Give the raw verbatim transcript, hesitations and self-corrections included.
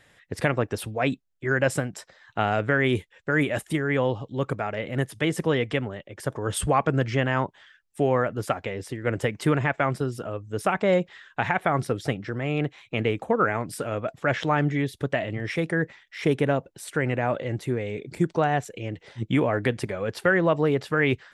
It's kind of like this white, iridescent, uh, very, very ethereal look about it. And it's basically a gimlet, except we're swapping the gin out for the sake. So you're going to take two and a half ounces of the sake, a half ounce of Saint Germain, and a quarter ounce of fresh lime juice. Put that in your shaker, shake it up, strain it out into a coupe glass, and you are good to go. It's very lovely. It's very